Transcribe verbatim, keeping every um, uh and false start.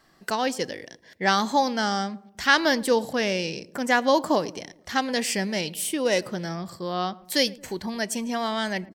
高一些的人，然后呢他们就会更加 vocal 一点，他们的审美趣味可能和最普通的千千万万的